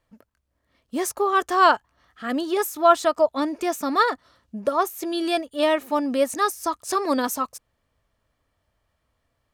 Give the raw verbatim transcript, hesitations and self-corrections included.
यसको अर्थ हामी यस वर्षको अन्त्यसम्म दस मिलियन इयरफोन बेच्न सक्षम हुन सक्